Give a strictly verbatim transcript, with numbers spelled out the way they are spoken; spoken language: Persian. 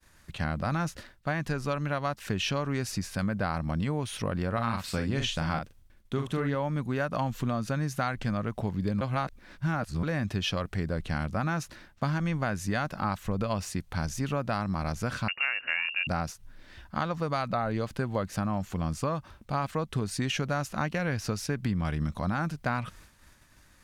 کردن است و انتظار می‌رود فشار روی سیستم درمانی استرالیا را افزایش دهد. دکتر یائو میگوید آنفولانزا نیز در کنار کووید نوزده از حال انتشار پیدا کردن است و همین وضعیت افراد آسیب پذیر را در معرض خطر است. علاوه بر دریافت واکسن آنفولانزا، به افراد توصیه شده است اگر احساس بیماری می‌کنند در